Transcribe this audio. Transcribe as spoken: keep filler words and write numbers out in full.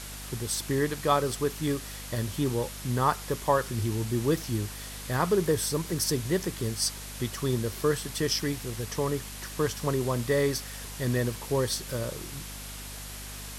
For the Spirit of God is with you, and he will not depart from you. He will be with you. And I believe there's something significant between the first of Tishri, the twenty, first twenty-one days, and then, of course, uh,